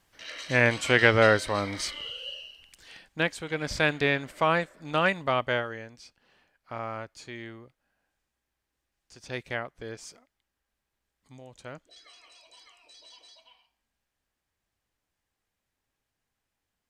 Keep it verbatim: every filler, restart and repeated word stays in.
and trigger those ones. Next, we're going to send in five, nine barbarians uh, to to take out this mortar.